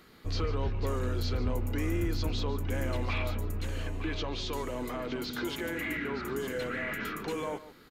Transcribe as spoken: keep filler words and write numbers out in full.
To the birds and the bees, I'm so damn hot. Bitch, I'm so damn hot. This kush gave me a red eye. Pull off